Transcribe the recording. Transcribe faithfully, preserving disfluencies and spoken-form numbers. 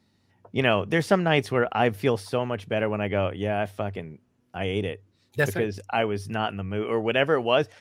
You know, there's some nights where I feel so much better when I go, yeah, I fucking, I ate it That's because right. I was not in the mood or whatever it was.